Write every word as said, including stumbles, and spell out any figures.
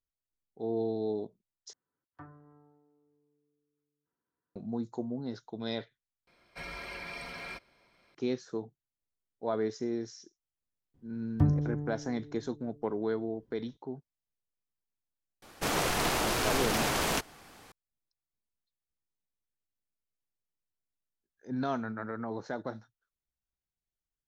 O muy común es comer queso, o a veces mm, reemplazan el queso como por huevo perico, como tal, o no. No, no, no, no, no, o sea, cuando,